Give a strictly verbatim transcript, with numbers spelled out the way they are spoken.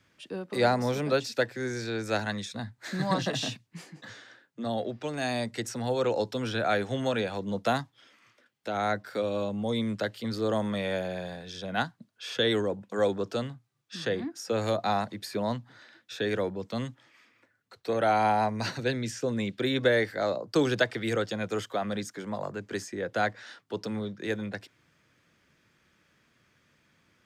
Ja môžem dať také, že zahraničné? Môžeš. No úplne, keď som hovoril o tom, že aj humor je hodnota, tak uh, mojím takým vzorom je žena, Shea Rob- Robotham, Shea, mm-hmm. S H A Y, Shea Robotham, ktorá má veľmi silný príbeh, a to už je také vyhrotené trošku americké, že mala depresie, tak, potom jeden taký